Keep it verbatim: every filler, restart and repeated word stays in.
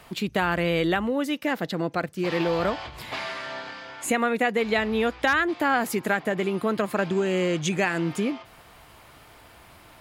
citare la musica, facciamo partire loro. Siamo a metà degli anni ottanta, si tratta dell'incontro fra due giganti.